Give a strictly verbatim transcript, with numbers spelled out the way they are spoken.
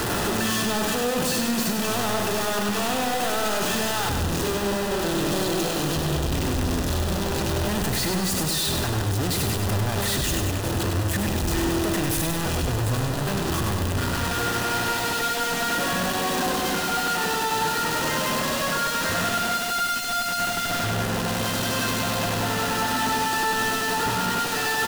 να κόψεις μαύρα μάτια. Ένα ταξίδι στις αναγκές και τις παράξεις του Γιούλη τα τελευταία ογδόντα χρόνια.